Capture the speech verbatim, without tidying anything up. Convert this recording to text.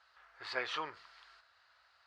Seizoen.